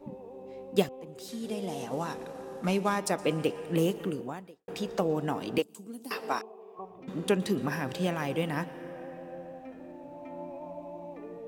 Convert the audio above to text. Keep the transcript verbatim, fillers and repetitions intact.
อย่างเต็มที่ได้แล้วอะไม่ว่าจะเป็นเด็กเล็กหรือว่าเด็กที่โตหน่อยเด็กทุกระดับอะจนถึงมหาวิทยาลัยด้วยนะ